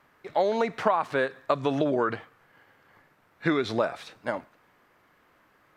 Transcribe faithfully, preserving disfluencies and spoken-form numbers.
the only prophet of the Lord who is left. Now,